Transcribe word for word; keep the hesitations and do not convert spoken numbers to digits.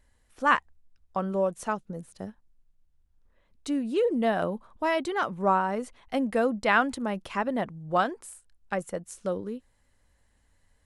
Flat on Lord Southminster. Do you know why I do not rise and go down to my cabin at once? I said slowly.